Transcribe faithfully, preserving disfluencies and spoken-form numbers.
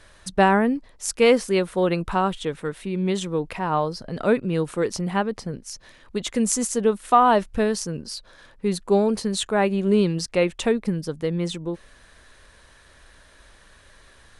It's barren, scarcely affording pasture for a few miserable cows and oatmeal for its inhabitants, which consisted of five persons, whose gaunt and scraggy limbs gave tokens of their miserable